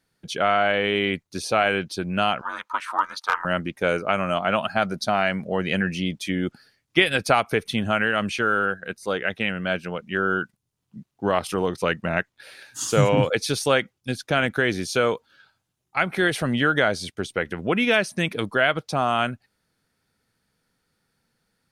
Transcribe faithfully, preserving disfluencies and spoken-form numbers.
which I decided to not really push for this time around because I don't know, I don't have the time or the energy to get in the top fifteen hundred. I'm sure it's like, I can't even imagine what your roster looks like, Mac. So it's just like, it's kind of crazy. So I'm curious from your guys' perspective, what do you guys think of Graviton